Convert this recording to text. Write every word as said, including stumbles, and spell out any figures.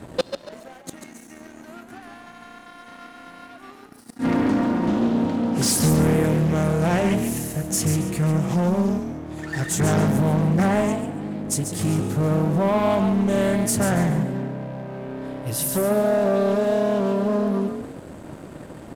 The story of my life, I take her home. I drive all night to keep her warm, and time is full.